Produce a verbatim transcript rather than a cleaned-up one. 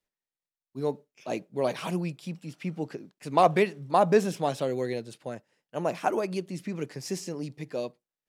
we go like we're like, how do we keep these people? Because my my business mind started working at this point, and I'm like, how do I get these people to consistently pick up